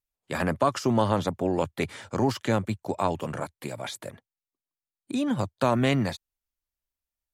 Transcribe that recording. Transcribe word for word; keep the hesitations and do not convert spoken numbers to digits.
ja hänen paksu mahansa pullotti ruskean pikkuauton rattia vasten. Inhottaa mennä.